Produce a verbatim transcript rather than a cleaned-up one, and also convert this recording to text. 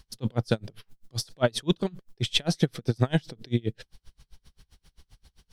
сто процентов. Просыпаясь утром, ты счастлив, и ты знаешь, что ты